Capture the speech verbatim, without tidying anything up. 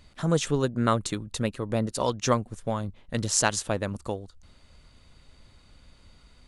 How much will it amount to to make your bandits all drunk with wine and to satisfy them with gold?